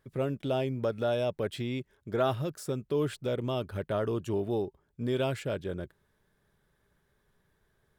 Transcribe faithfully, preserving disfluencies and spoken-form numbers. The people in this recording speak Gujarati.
ફ્રન્ટલાઈન બદલાયા પછી ગ્રાહક સંતોષ દરમાં ઘટાડો જોવો નિરાશાજનક